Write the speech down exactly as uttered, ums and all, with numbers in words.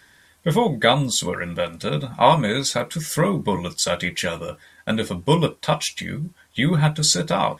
Before guns were invented, armies had to throw bullets at each other, and if a bullet touched you, you had to sit out.